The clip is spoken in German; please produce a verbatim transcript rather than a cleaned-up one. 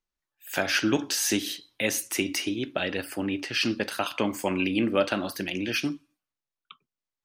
Verschluckt sich S C T bei der phonetischen Betrachtung von Lehnwörtern aus dem Englischen?